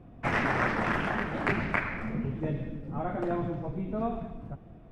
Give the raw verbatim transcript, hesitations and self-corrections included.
Bien, ahora cambiamos un poquito.